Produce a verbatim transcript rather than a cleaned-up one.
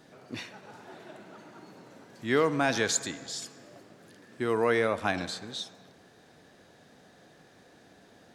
Your Majesties, Your Royal Highnesses,